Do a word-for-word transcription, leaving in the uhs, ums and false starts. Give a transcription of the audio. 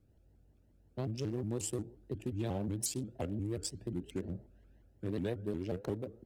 Angelo Mosso, étudiant en médecine à l'université de Turin, est l'élève de Jacob